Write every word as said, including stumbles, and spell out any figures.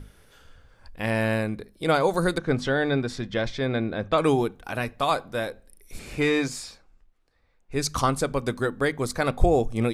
And, you know, I overheard the concern and the suggestion, and I thought it would, and I thought that his his concept of the grip break was kind of cool. You know,